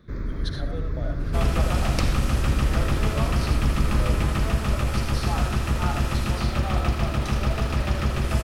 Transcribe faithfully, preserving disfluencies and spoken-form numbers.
It was covered by a